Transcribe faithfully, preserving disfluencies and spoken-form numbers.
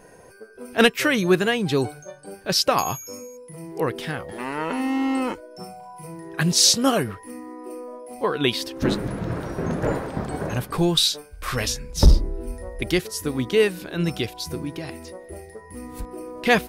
And a tree with an angel, a star, or a cow. And snow, or at least drizzle. And of course, presents. The gifts that we give and the gifts that we get. Careful.